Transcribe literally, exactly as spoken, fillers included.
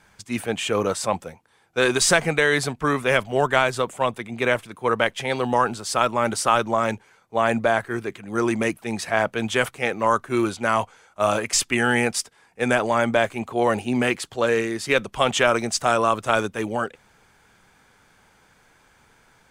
defense showed us something. The, the secondary's improved. They have more guys up front that can get after the quarterback. Chandler Martin's a sideline-to-sideline linebacker that can really make things happen. Jeff Canton-Arku is now uh, experienced in that linebacking core, and he makes plays. He had the punch-out against Ty Lavatai that they weren't